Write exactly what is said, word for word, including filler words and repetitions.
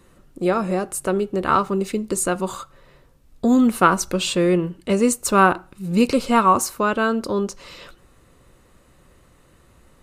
ja, hört damit nicht auf und ich finde das einfach unfassbar schön. Es ist zwar wirklich herausfordernd und